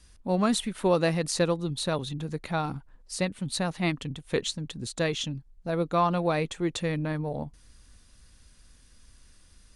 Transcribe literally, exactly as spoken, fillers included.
Almost before they had settled themselves into the car, sent from Southampton to fetch them to the station, they were gone away to return no more.